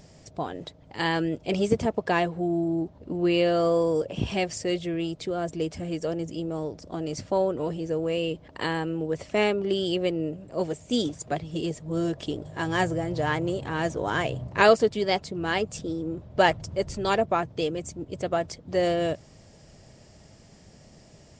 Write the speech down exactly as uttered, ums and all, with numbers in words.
respond. Um, and he's the type of guy who will have surgery two hours later. He's on his emails on his phone, or he's away um, with family, even overseas, but he is working. Angazi kanjani, as why. I also do that to my team, but it's not about them. It's it's about the